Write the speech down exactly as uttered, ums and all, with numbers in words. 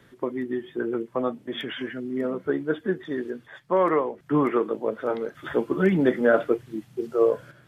powiedzieć, że ponad dwieście sześćdziesiąt milionów to inwestycje, więc sporo, dużo dopłacamy w stosunku do innych miast, oczywiście do